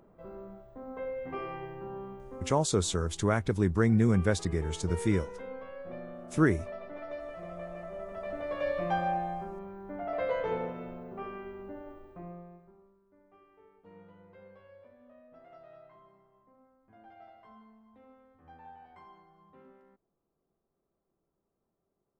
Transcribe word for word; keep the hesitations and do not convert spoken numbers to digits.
which also serves to actively bring new investigators to the field. three.